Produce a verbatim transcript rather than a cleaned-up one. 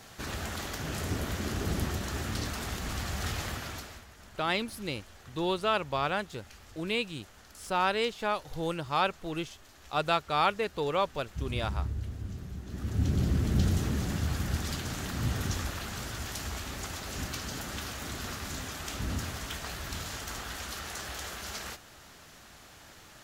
Times ने दो ज्हार बारां च उ'नें गी सारें शा होनहार पुरश अदाकार दे तौरा पर चुनेआ हा।